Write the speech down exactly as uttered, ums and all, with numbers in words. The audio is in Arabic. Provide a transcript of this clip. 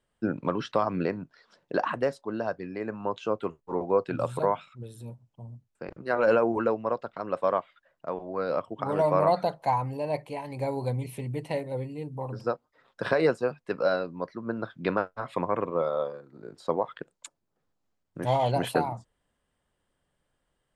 ملوش طعم، لان الاحداث كلها بالليل، الماتشات، الخروجات، بالظبط الافراح. بالظبط آه. فاهم يعني، لو لو مراتك عامله فرح او اخوك عامل ولو فرح. مراتك عاملة لك يعني جو جميل في البيت هيبقى بالليل برضه. بالظبط. تخيل صح تبقى مطلوب منك الجماعة في نهار آه، الصباح كده. اه مش لا مش لذيذ. صعب.